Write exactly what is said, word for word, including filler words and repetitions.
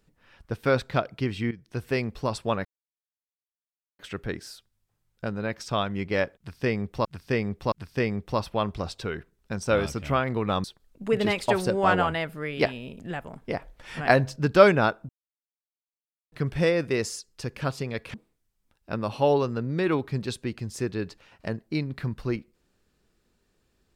The first cut gives you the thing plus one extra piece. And the next time you get the thing plus the thing plus the thing plus one plus two. And so oh, it's okay. the triangle numbers. With an extra one, one on every yeah. level. Yeah. Right. And the donut, compare this to cutting a cake, and the hole in the middle can just be considered an incomplete